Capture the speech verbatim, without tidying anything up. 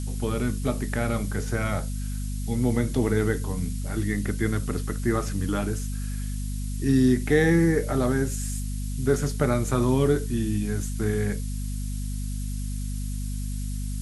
o poder platicar, aunque sea un momento breve, con alguien que tiene perspectivas similares, y que a la vez desesperanzador y este